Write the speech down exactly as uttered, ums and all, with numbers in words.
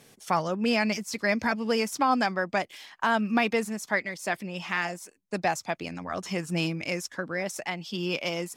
follow me on Instagram, probably a small number, but um, my business partner, Stephanie, has the best puppy in the world. His name is Kerberos, and he is